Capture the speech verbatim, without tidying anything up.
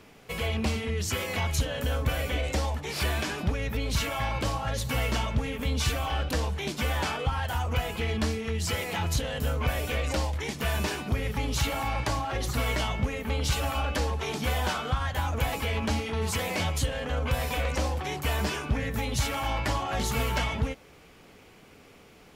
Reggae music, I turn the reggae up. Yeah, within short boys play that within short up. Yeah, I like that reggae music, I turn the reggae up. Then within short boys play that within short up. Yeah, I like that reggae music, I turn the reggae up. Then within short boys play that.